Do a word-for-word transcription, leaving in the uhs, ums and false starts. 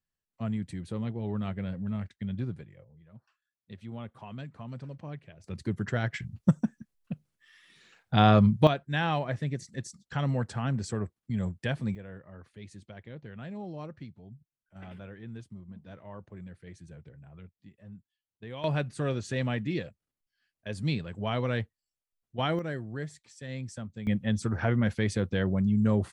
on YouTube. So I'm like, well, we're not gonna we're not gonna do the video. You know, if you want to comment, comment on the podcast. That's good for traction. um, but now I think it's it's kind of more time to sort of, you know, definitely get our, our faces back out there. And I know a lot of people uh, that are in this movement that are putting their faces out there now. They're and they all had sort of the same idea as me. Like, why would I? Why would I risk saying something and, and sort of having my face out there when you know